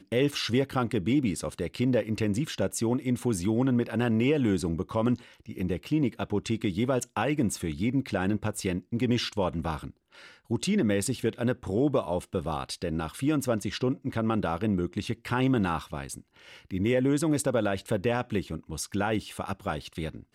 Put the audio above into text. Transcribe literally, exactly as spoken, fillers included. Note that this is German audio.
elf schwerkranke Babys auf der Kinderintensivstation Infusionen mit einer Nährlösung bekommen, die in der Klinikapotheke jeweils eigens für jeden kleinen Patienten gemischt worden waren. Routinemäßig wird eine Probe aufbewahrt, denn nach vierundzwanzig Stunden kann man darin mögliche Keime nachweisen. Die Nährlösung ist aber leicht verderblich und muss gleich verabreicht werden.